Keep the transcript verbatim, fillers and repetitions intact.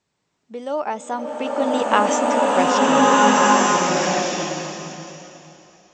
Below are some frequently asked questions.